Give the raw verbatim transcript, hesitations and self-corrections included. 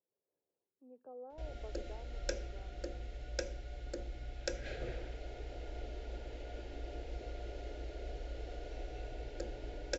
николае богданове жанове